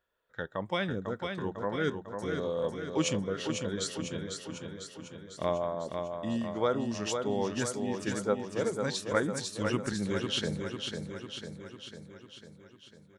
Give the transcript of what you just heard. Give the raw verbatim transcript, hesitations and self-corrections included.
Такая компания, да, которая управляет, управляет, управляет очень большое количество денег. А, а, и говорю уже, что если эти ребята творят, значит, правительство уже приняло решение.